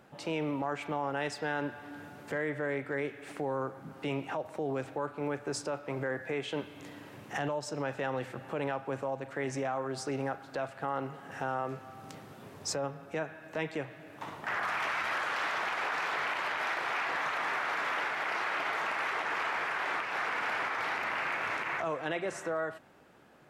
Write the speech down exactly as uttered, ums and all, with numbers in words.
Team Marshmallow and Iceman, very, very great for being helpful with working with this stuff, being very patient. And also to my family for putting up with all the crazy hours leading up to DEF CON. Um, so, yeah, thank you. Oh, and I guess there are